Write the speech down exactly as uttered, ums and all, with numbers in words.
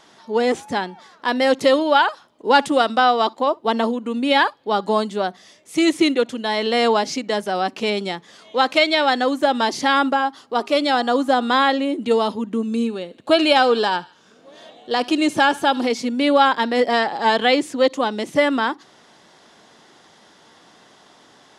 Western. Ameteua watu ambao wako wanahudumia wagonjwa. Sisi ndio tunaelewa shida za Wakenya. Wakenya wanauza mashamba, Wakenya wanauza mali ndio wahudumiwe. Kweli au la? Lakini sasa mheshimiwa ame, uh, uh, rais wetu amesema